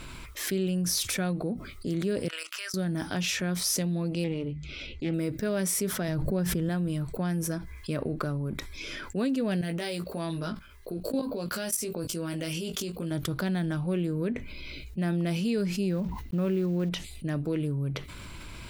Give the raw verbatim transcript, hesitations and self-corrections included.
Feeling Struggle iliyoelekezwa na Ashraf Semogerere imepewa sifa ya kuwa filamu ya kwanza ya Ugawod. Wengi wanadai kwamba kukua kwa kasi kwa kiwanda hiki kunatokana na Hollywood, namna hiyo hiyo Nollywood na Bollywood.